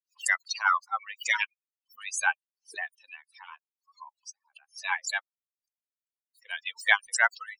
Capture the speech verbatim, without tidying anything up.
กับชาวอเมริกันบริษัทและธนาคารของสหรัฐได้ครับขณะเดียวกันนะครับบริ